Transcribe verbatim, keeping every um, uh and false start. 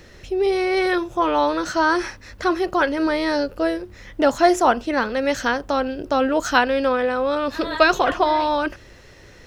พี่เมย์ขอร้องนะคะทำให้ก่อนได้ไหมอ่ะก็เดี๋ยวค่อยสอนทีหลังได้ไหมคะตอนตอนลูกค้าน้อยๆแล้วอ่ะก้อยขอโทษ